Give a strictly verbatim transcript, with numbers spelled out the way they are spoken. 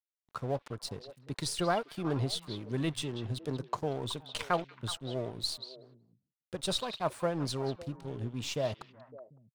cooperative, because throughout human history, religion has been the cause of countless wars. But just like our friends are all people who we share